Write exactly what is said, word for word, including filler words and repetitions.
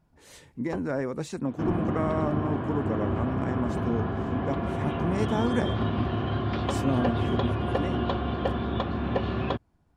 現在私たちの子供からの頃から考えますと約ひゃくメーターぐらい砂の広がりですね。